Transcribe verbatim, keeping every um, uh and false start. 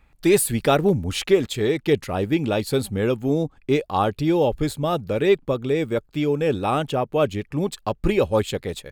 તે સ્વીકારવું મુશ્કેલ છે કે ડ્રાઇવિંગ લાયસન્સ મેળવવું એ આરટીઓ ઓફિસમાં દરેક પગલે વ્યક્તિઓને લાંચ આપવા જેટલું જ અપ્રિય હોઈ શકે છે.